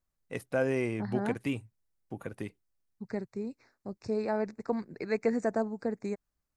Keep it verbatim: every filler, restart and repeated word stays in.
Está de Ajá. Booker T. Booker T. Booker T. Ok, a ver, ¿de, cómo- de qué se trata Booker T?